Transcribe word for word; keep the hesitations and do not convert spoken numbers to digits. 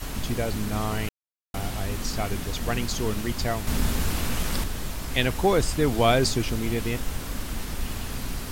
In two thousand nine, uh, I had started this running store in retail. And of course, there was social media then.